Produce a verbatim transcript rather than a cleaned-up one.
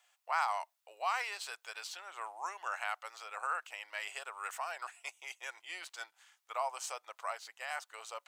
Wow, why is it that as soon as a rumor happens that a hurricane may hit a refinery in Houston, that all of a sudden the price of gas goes up